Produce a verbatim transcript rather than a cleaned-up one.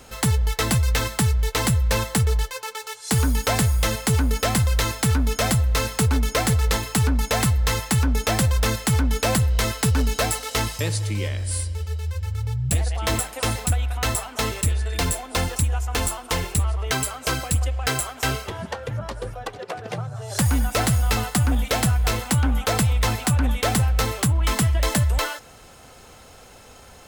S T S